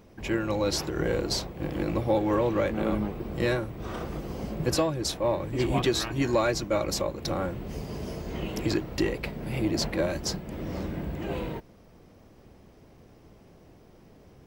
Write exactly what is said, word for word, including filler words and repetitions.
journalist there is in the whole world right now. Yeah. It's all his fault. He, he just, he lies about us all the time. He's a dick. I hate his guts.